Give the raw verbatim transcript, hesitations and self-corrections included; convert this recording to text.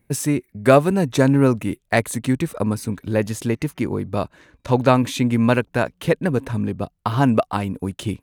ꯑꯁꯤ governor ꯖꯦꯅꯔꯦꯜꯒꯤ executive ꯑꯃꯁꯨꯡ ꯂꯦꯖꯤꯁꯂꯦꯇꯤꯕꯀꯤ ꯑꯣꯏꯕ ꯊꯧꯗꯥꯡꯁꯤꯡꯒꯤ ꯃꯔꯛꯇ ꯈꯦꯠꯅꯕ ꯊꯝꯂꯤꯕ ꯑꯍꯥꯟꯕ ꯑꯥꯏꯟ ꯑꯣꯏꯈꯤ꯫